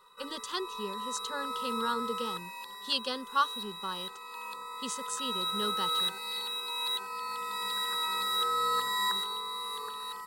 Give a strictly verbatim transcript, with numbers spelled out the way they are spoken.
In the tenth year, his turn came round again. He again profited by it. He succeeded no better.